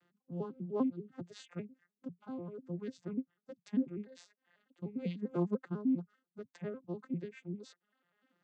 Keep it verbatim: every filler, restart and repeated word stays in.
One woman had the strength, the power, the wisdom, the tenderness to lead and overcome the terrible conditions